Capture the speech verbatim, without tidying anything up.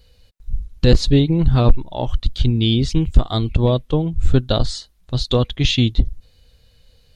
Deswegen haben auch die Chinesen Verantwortung für das, was dort geschieht.